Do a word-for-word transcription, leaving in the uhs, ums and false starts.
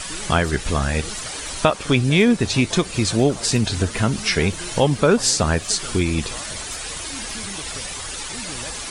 I replied. But we knew that he took his walks into the country on both sides Tweed.